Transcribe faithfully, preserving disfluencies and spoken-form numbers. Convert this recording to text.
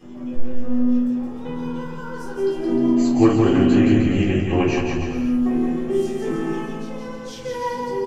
Сколько людей в мире ночью?